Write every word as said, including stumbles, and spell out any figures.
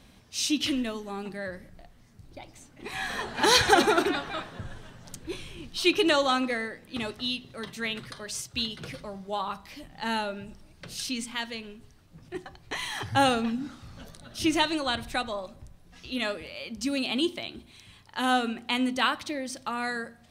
she can no longer, yikes. She can no longer, you know, eat or drink or speak or walk. Um, she's having, um, she's having a lot of trouble, you know, doing anything. Um, and the doctors are